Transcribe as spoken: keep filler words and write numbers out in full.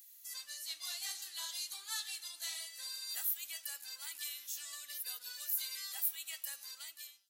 Son deuxième voyage, l'aridon, la ridondelle. La frégate a bourlingué, jolie fleur de rosier. La frégate a bourlingué.